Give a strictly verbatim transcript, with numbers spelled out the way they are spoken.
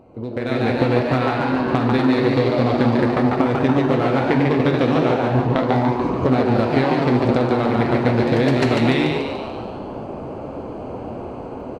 Recuperar toda esta pandemia que todos conocemos que estamos padeciendo, pues la verdad es que muy contento, ¿no? La verdad, con, con la Diputación, felicitando la organización de este evento también.